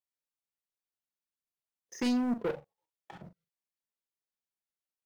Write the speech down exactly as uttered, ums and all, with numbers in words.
cinco